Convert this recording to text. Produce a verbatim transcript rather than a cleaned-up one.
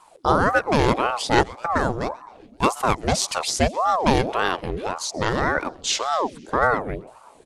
All that matters at the moment is that Mister Salamander has now achieved growing